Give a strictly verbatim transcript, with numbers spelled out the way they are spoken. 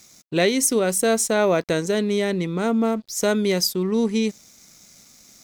Rais wa sasa wa Tanzania ni Mama Samia Suluhu